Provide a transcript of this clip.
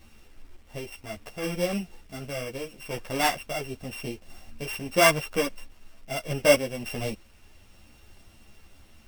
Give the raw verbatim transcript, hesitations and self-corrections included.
paste my code in, and there it is. It's all collapsed, but as you can see, there's some JavaScript uh, embedded into me.